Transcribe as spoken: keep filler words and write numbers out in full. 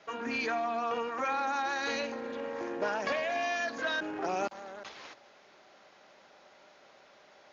I'll be alright. My head's under.